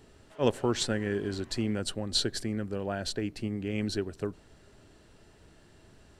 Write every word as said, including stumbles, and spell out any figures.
Well, the first thing is a team that's won sixteen of their last eighteen games. They were third.